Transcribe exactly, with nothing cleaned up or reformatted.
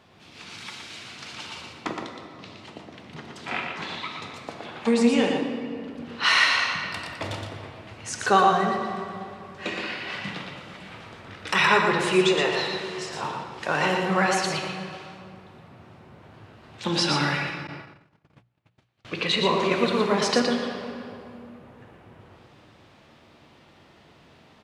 Where's Ian? He's gone. I harbored a fugitive, so go ahead and arrest me. I'm sorry. Because you won't be able to arrest him?